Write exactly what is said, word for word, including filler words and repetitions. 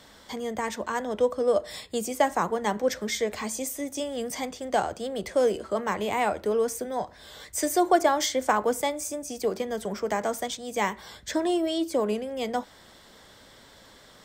餐厅的大厨阿诺多克勒，以及在法国南部城市卡西斯经营餐厅的迪米特里和玛丽埃尔德罗斯诺。此次获奖使法国三星级酒店的总数达到三十一家。成立于一九零零年的